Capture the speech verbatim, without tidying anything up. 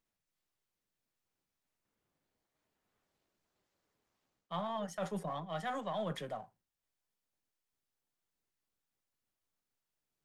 哦，下厨房啊，下厨房我知道。